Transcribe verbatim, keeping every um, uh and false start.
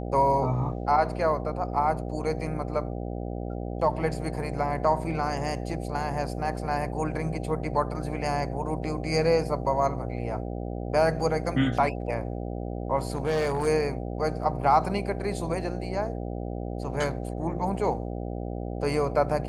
तो हाँ हाँ। आज क्या होता था, आज पूरे दिन मतलब चॉकलेट्स भी खरीद लाए हैं, टॉफी लाए हैं, चिप्स लाए हैं, स्नैक्स लाए हैं, कोल्ड ड्रिंक की छोटी बॉटल्स भी ले आए हैं, रोटी वोटी, अरे सब बवाल भर लिया। बैग पूरा एकदम हम्म। टाइट है। और सुबह हुए, बस अब रात नहीं कट रही, सुबह जल्दी आए, सुबह स्कूल पहुंचो। तो ये होता था कि